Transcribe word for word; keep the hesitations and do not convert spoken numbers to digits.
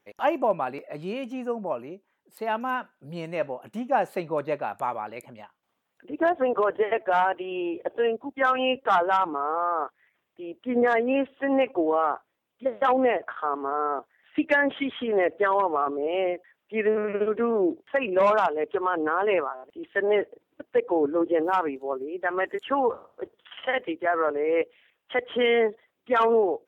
အဲ့ပေါ်မှာလေအရေးအကြီးဆုံးပေါ့လေဆရာမမြင်နေပေါ့အဓိကစိန်ခေါ်ချက်ကဘာပါလဲခင်ဗျအဓိကစိန်ခေါ်ချက်ကဒီအသွင်ကူးပြောင်းရေးကာလမှာဒီပညာရေးစနစ်ကိုပြောင်းတဲ့အခါမှာစီကံရှိရှိနဲ့ပြောင်းရပါမယ်ပြည်သူလူထုစိတ်လောတာလည်းကျွန်မနားလဲပါဒီစနစ်အစ်ကိုလိုချင်လာပြီပေါ့လေဒါပေမဲ့တချို့ချက်တွေကြတော့လေချက်ချင်းပြောင်းလို့